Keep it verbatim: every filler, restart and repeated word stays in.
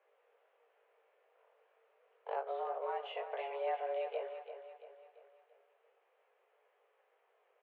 Обзор матча Премьер-лиги.